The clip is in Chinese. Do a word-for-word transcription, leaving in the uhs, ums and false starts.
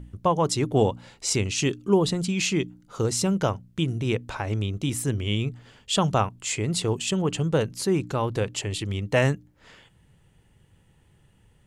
报告结果显示，洛杉矶市和香港并列排名第四名，上榜全球生活成本最高的城市名单。